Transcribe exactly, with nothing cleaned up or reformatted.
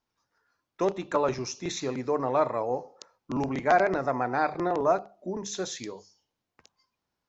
Tot i que la justícia li dóna la raó, l'obligaren a demanar-ne la concessió.